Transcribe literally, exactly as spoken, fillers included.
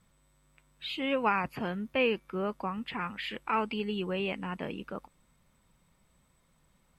施瓦岑贝格广场是奥地利维也纳的一个广场。